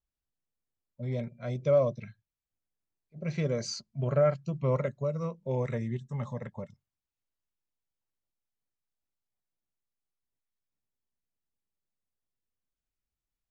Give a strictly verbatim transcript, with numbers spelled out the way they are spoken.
Muy bien, ahí te va otra. ¿Qué prefieres, borrar tu peor recuerdo o revivir tu mejor recuerdo?